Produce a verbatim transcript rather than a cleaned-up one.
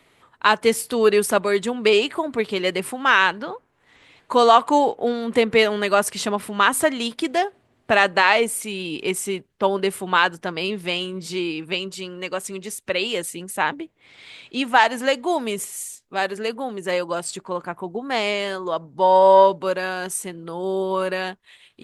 a textura e o sabor de um bacon, porque ele é defumado. Coloco um tempero, um negócio que chama fumaça líquida, pra dar esse esse tom defumado também. Vende, vende em negocinho de spray, assim, sabe? E vários legumes, vários legumes. Aí eu gosto de colocar cogumelo, abóbora, cenoura.